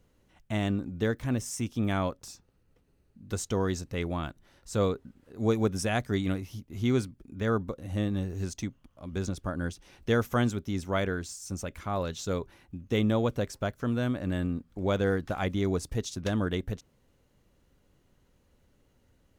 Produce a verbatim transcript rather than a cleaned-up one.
and they're kind of seeking out the stories that they want. So with, with Zachary, you know, he, he was, they were, him and his two business partners, they're friends with these writers since like college. So they know what to expect from them. And then whether the idea was pitched to them or they pitched